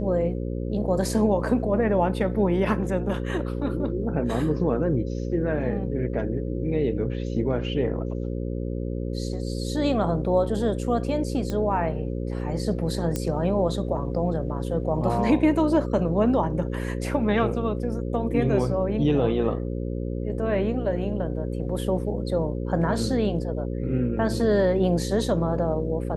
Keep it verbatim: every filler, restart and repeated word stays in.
因为英国的生活跟国内的完全不一样，真的。那还蛮不错。那你现在就是感觉应该也都习惯适应了吧？适适应了很多，就是除了天气之外，还是不是很喜欢，因为我是广东人嘛，所以广东那边都是很温暖的，哦、就没有这么就是冬天的时候阴冷阴冷。对，阴冷阴冷的挺不舒服，就很难适应这个。嗯，但是饮食什么的，我反